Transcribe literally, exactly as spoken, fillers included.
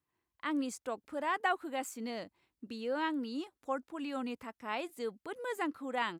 आंनि स्टकफोरा दावखोगासिनो! बेयो आंनि प'र्टफ'लिय'नि थाखाय जोबोद मोजां खौरां।